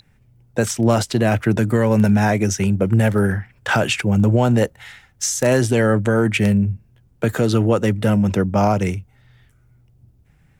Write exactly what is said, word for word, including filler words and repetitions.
that's lusted after the girl in the magazine but never touched one, the one that says they're a virgin because of what they've done with their body.